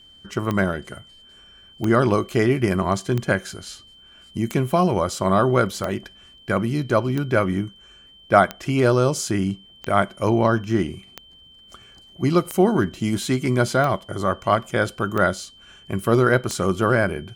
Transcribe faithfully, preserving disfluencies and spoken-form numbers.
Church of America. We are located in Austin, Texas. You can follow us on our website, w w w dot t l l c dot org. We look forward to you seeking us out as our podcasts progress and further episodes are added.